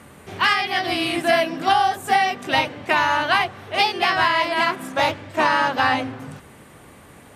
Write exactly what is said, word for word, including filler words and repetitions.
Eine riesengroße Kleckerei in der Weihnachtsbäckerei.